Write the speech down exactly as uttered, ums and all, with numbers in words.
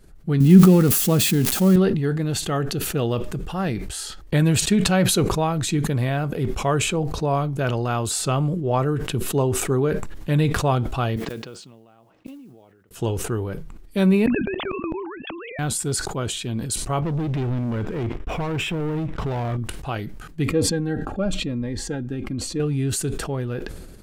When you go to flush your toilet, you're going to start to fill up the pipes. And there's two types of clogs you can have, a partial clog that allows some water to flow through it, and a clogged pipe that doesn't allow any water to flow through it. And the individual who asked this question is probably dealing with a partially clogged pipe, because in their question they said they can still use the toilet